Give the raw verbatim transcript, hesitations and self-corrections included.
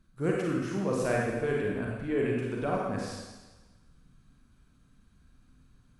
Gertrude drew aside the curtain and peered into the darkness.